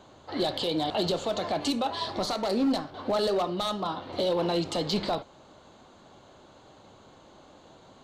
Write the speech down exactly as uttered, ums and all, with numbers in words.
ya Kenya haijafuata katiba kwa sababu haina wale wa mama e, wanahitajika.